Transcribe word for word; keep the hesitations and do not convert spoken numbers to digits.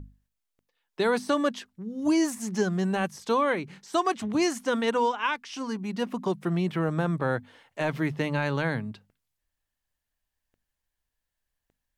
There is so much wisdom in that story. So much wisdom, it will actually be difficult for me to remember everything I learned.